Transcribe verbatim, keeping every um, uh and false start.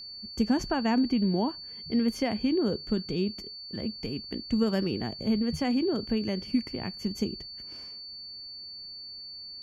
Det kan også bare være med din mor. Invitere hende ud på date. Eller ikke date, men du ved, hvad jeg mener. Invitere hende ud på en eller anden hyggelig aktivitet.